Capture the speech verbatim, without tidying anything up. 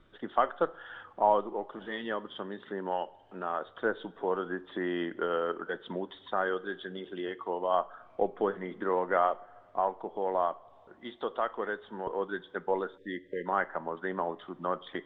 faktor, a od okruženja obično mislimo na stres u porodici, recimo utjecaj određenih lijekova, opojnih droga, alkohola, isto tako recimo određene bolesti koje majka možda ima u trudnoći,